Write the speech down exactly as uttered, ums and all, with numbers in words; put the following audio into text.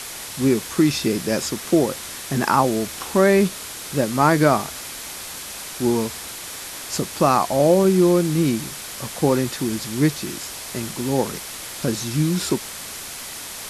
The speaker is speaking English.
We appreciate that support. And I will pray that my God will supply all your need according to his riches and glory, because you support